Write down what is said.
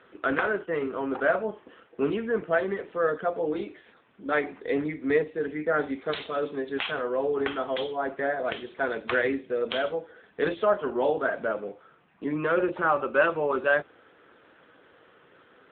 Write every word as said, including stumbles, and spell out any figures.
another thing on the bevels, when you've been playing it for a couple of weeks, like, and you've missed it a few times, you come close and it's just kind of rolled in the hole like that, like just kind of grazed the bevel, it'll start to roll that bevel. You notice how the bevel is actually